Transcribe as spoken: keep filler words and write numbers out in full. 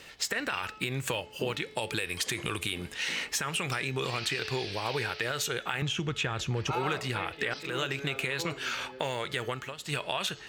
standard inden for hurtig opladningsteknologien. Samsung har en måde at håndtere det på. Huawei har deres egen supercharge, Motorola de har deres lader liggende i kassen, og ja, OnePlus de har også